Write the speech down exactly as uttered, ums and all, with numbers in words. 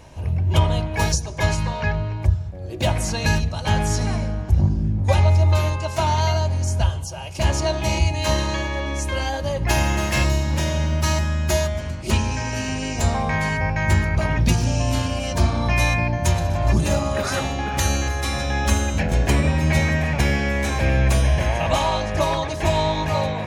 Non è questo posto, le piazze e i palazzi, quello che manca fa la distanza, case allineate di strade. Io, bambino, curioso, travolto di fuoco,